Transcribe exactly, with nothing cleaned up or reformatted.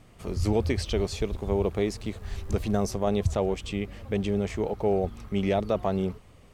złotych, z czego z środków europejskich dofinansowanie w całości będzie wynosiło około miliarda. Pani